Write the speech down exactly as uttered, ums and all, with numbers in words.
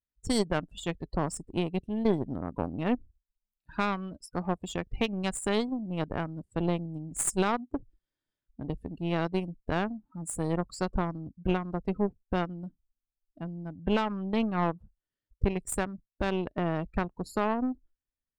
tiden försökte ta sitt eget liv några gånger. Han ska ha försökt hänga sig med en förlängningssladd, men det fungerade inte. Han säger också att han blandat ihop en, en blandning av till exempel eh, kalkosan